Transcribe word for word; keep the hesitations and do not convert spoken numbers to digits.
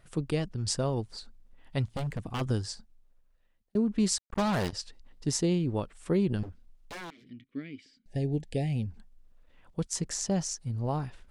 forget themselves and think of others. They would be surprised to see what freedom, love, and grace they would gain, what success in life